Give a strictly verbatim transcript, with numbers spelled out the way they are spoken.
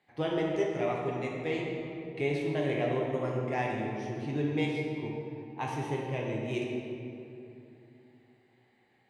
Actualmente trabajo en NetPay, que es un agregador no bancario surgido en México hace cerca de diez